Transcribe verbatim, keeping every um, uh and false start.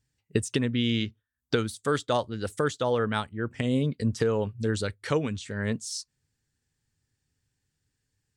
It's going to be those first dollar, the first dollar amount you're paying until there's a co-insurance